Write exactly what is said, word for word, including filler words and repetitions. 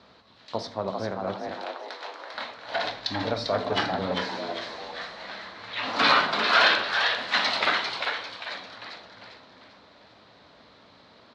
قصف على خير على خير مدرسة عكس المدرسة